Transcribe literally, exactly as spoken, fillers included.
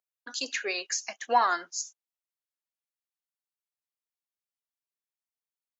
monkey tricks at once.